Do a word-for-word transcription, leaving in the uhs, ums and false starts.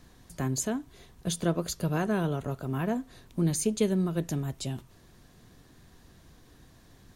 Estança es troba excavada a la roca mare una sitja d'emmagatzematge.